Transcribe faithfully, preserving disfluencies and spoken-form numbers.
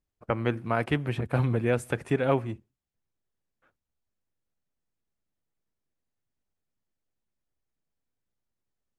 كملت، ما اكيد مش هكمل يا اسطى، كتير قوي.